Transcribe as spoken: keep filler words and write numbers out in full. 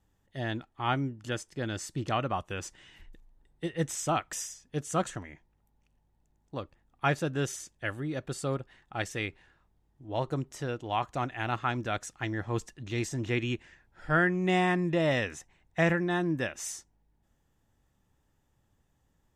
and I'm just going to speak out about this. It, it sucks. It sucks for me. Look, I've said this every episode. I say, welcome to Locked on Anaheim Ducks. I'm your host, Jason J D Hernandez. Hernandez.